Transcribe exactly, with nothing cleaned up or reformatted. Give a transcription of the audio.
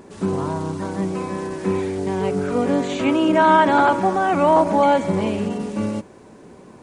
I could have shinnied on up when my rope was made.